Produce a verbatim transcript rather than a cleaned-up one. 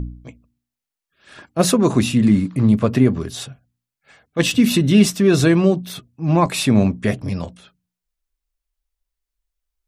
Особых усилий не потребуется. Почти все действия займут максимум пять минут.